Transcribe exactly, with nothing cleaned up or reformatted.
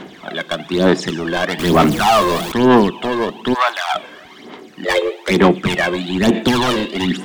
la cantidad de celulares levantados, todo, todo, toda la, la interoperabilidad y todo el, el